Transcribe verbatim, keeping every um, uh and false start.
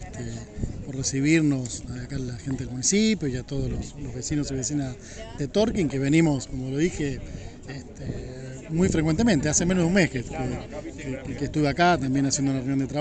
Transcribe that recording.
este, por recibirnos acá la gente del municipio y a todos los, los vecinos y vecinas de Torquín, que venimos, como lo dije, este, muy frecuentemente. Hace menos de un mes que, que, que estuve acá también haciendo una reunión de trabajo.